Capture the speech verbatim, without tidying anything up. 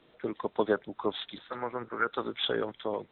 tylko powiat łukowski. Samorząd powiatowy przejął to